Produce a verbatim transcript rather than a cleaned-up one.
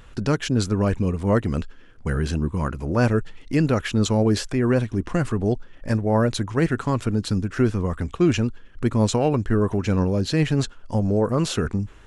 Deduction is the right mode of argument, whereas in regard to the latter, induction is always theoretically preferable and warrants a greater confidence in the truth of our conclusion because all empirical generalizations are more uncertain